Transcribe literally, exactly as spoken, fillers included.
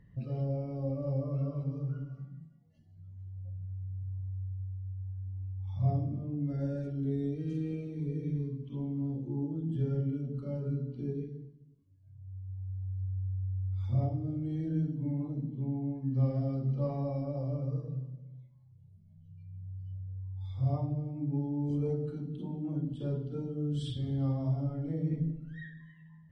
हम मैले तुम उजल करते, हम निर्गुण तू दाता, हम मूर्ख तुम चतुर सियाणे,